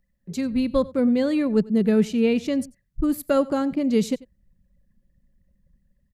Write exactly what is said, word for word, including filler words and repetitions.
Two people familiar with negotiations who spoke on condition